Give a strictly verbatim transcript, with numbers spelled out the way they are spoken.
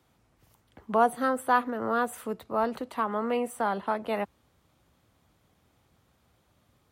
باز هم سهم ما از فوتبال تو تمام این سالها گرفت.